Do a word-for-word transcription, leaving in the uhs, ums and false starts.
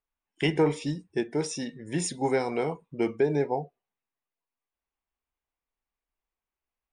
Ridolfi est aussi vice-gouverneur de Bénévent.